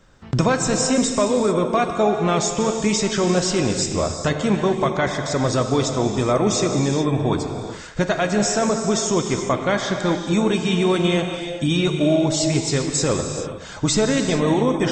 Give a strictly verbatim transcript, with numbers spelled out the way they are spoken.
двадцать семь з паловай выпадкаў на сто тысячаў насельніцтва. Такім быў паказчык самазабойства ў Беларусі ў мінулым годзе. Гэта адзін з самых высокіх паказчыкаў і ў рэгіёне, і ў свеце ў цэлым. У сярэднім Еўропе